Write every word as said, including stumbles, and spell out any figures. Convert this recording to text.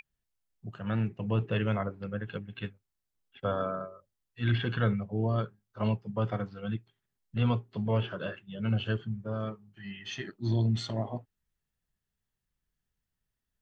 وكمان اتطبقت تقريبا على الزمالك قبل كده. ف ايه الفكرة ان هو طالما اتطبقت على الزمالك ليه ما تطبقش على الاهلي؟ يعني انا شايف ان ده بشيء ظلم الصراحة.